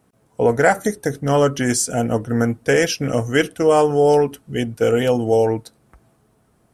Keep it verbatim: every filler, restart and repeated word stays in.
Holographic technology is an augmentation of virtual world with the real world.